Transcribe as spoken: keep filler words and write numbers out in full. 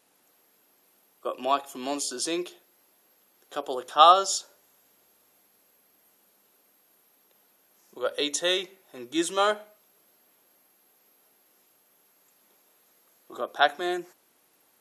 Got Mike from Monsters Incorporated. A couple of cars. We've got E T and Gizmo. We've got Pac-Man.